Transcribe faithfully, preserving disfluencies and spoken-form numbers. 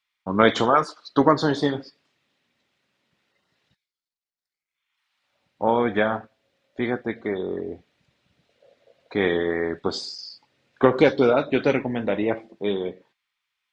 O no he hecho más. ¿Tú cuántos años tienes? Oh, ya. Fíjate que, que pues, creo que a tu edad yo te recomendaría eh,